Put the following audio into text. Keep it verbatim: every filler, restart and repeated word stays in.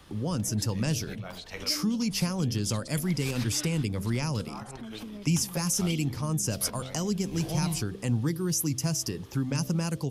once until measured, truly challenges our everyday understanding of reality. These fascinating concepts are elegantly captured and rigorously tested through mathematical